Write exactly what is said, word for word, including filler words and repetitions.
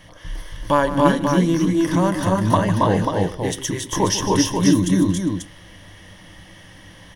By mediating content, my hope is to push diffuse